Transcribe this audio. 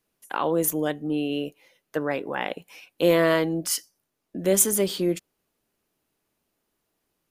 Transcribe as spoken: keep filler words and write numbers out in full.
always led me the right way. And this is a huge